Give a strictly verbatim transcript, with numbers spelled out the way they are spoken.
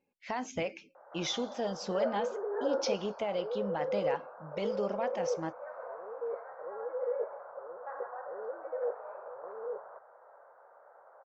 Hansek izutzen zuenaz hitz egitearekin batera beldur bat asmatu.